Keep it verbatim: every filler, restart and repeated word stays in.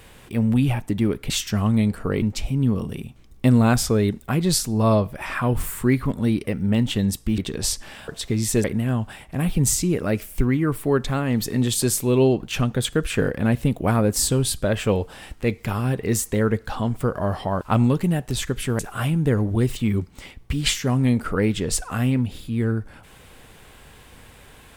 And we have to do it strong and courageous continually. And lastly, I just love how frequently it mentions beaches, because he says right now, and I can see it like three or four times in just this little chunk of scripture. And I think, wow, that's so special that God is there to comfort our heart. I'm looking at the scripture, I am there with you. Be strong and courageous. I am here